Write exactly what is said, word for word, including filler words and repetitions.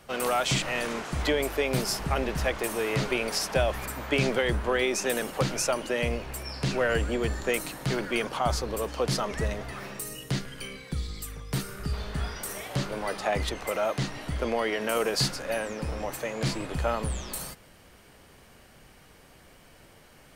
In Rush and doing things undetectedly and being stealth, being very brazen and putting something where you would think it would be impossible to put something. The more tags you put up, the more you're noticed and the more famous you become.